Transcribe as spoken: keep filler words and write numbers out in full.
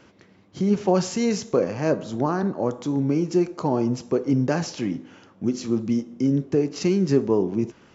He foresees perhaps one or two major coins per industry which will be interchangeable with